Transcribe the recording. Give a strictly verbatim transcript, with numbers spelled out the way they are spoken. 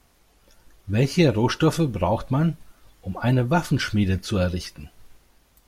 Welche Rohstoffe braucht man, um eine Waffenschmiede zu errichten?